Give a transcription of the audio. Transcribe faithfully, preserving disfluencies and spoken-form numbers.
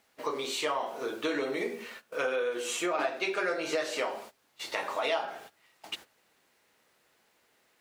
Commission de l'ONU euh, sur la décolonisation. C'est incroyable.